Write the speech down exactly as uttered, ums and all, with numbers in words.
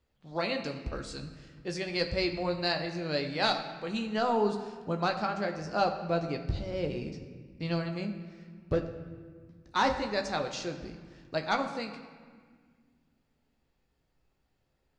random person is going to get paid more than that. He's going to be like, yeah. But he knows when my contract is up, I'm about to get paid. You know what I mean? But I think that's how it should be. Like, I don't think